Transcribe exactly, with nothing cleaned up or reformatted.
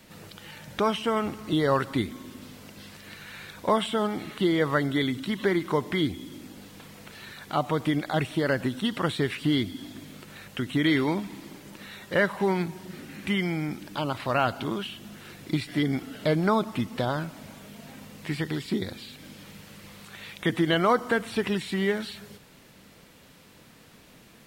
Τόσον η εορτή όσον και η Ευαγγελική περικοπή από την αρχιερατική προσευχή του Κυρίου έχουν την αναφορά τους στην ενότητα της Εκκλησίας, και την ενότητα της Εκκλησίας